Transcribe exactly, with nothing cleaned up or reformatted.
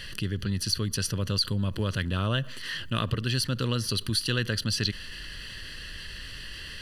vyplnit si svoji cestovatelskou mapu a tak dále. No a protože jsme tohle spustili, tak jsme si říkali,